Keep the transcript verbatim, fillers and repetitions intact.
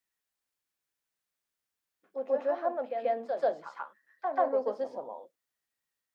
我觉得他们偏正常，但如果是什么